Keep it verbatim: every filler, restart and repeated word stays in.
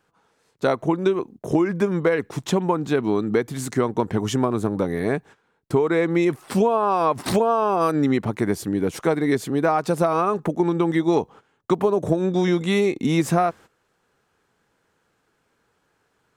자, 골든, 골든벨 구천 번째 분, 매트리스 교환권 백오십만 원 상당의 도레미 푸아, 푸아 님이 받게 됐습니다. 축하드리겠습니다. 아차상 복근 운동기구 끝번호 공구육이 이사